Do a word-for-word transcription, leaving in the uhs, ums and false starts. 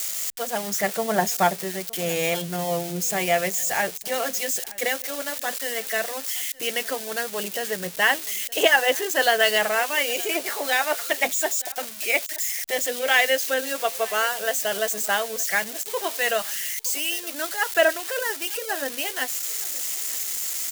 pues a buscar como las partes de que él no usa y a veces a- yo, yo s- creo que una parte del carro tiene como unas bolitas de metal y a veces se las agarraba y jugaba con esas también. De seguro ahí después mi papá las, las estaba buscando, pero sí, nunca, pero nunca las vi que las vendían así.